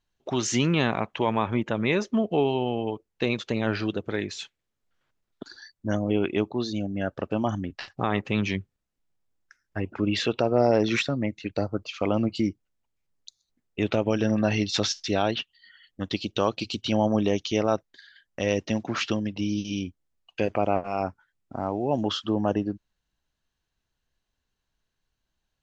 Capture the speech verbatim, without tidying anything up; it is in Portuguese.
cozinha a tua marmita mesmo ou tem, tu tem ajuda para isso? Não, eu, eu cozinho minha própria marmita. Ah, entendi. Aí por isso eu tava, justamente, eu tava te falando que eu tava olhando nas redes sociais, no TikTok, que tinha uma mulher que ela eh, tem o costume de preparar ah, o almoço do marido